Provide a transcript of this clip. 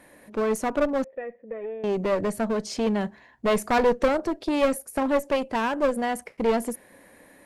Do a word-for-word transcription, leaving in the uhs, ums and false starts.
Depois, só para mostrar isso daí, dessa rotina da escola, e o tanto que são respeitadas, né, as crianças